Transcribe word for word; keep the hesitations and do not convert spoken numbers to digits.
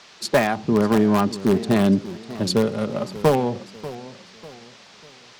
staff, whoever he wants to attend, as a, a full